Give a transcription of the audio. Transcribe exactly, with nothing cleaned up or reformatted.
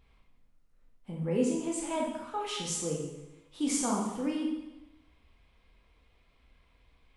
And raising his head cautiously, he saw three